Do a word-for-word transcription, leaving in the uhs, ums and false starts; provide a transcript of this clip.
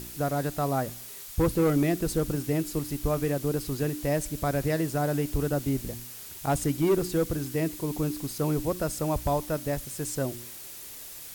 da Rádio Atalaia. Posteriormente, o senhor presidente solicitou à vereadora Suzane Teske para realizar a leitura da Bíblia. A seguir, o senhor presidente colocou em discussão e votação a pauta desta sessão.